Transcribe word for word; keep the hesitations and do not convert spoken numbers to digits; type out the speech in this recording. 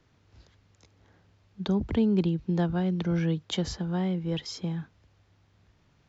добрый гриб давай дружить часовая версия